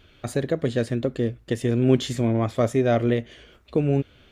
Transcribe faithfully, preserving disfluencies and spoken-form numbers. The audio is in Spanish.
más cerca, pues ya siento que, que sí es muchísimo más fácil darle como un